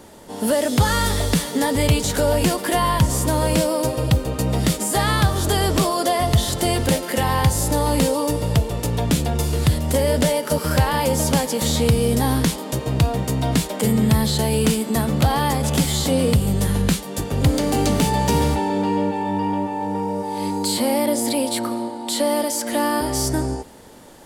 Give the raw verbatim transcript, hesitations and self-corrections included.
Верба над річкою красною, завжди будеш ти прекрасною. Тебе кохає Сватівщина, ти наша рідна батьківщина. Через річку, через Красну